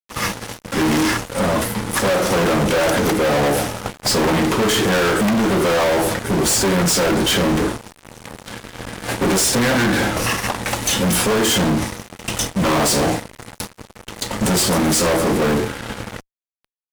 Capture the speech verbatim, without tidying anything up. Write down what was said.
the uh, flat plate on the back of the valve. So when you push air into the valve, it will stay inside the chamber. With a standard inflation nozzle, this one is off of a